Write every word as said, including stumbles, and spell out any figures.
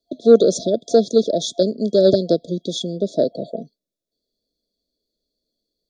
wurde es hauptsächlich aus Spendengeldern der britischen Bevölkerung.